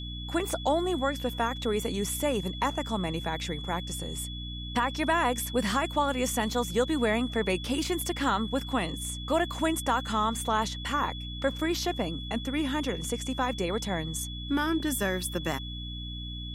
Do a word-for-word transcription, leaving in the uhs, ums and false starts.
Quince only works with factories that use safe and ethical manufacturing practices. Pack your bags with high-quality essentials you'll be wearing for vacations to come with Quince. Go to quince.com slash pack for free shipping and three sixty-five day returns. Mom deserves the best.